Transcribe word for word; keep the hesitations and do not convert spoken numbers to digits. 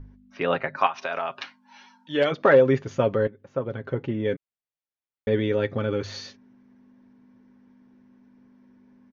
feel like I coughed that up. Yeah, it was probably at least a sub, or, a sub and a cookie, and maybe like one of those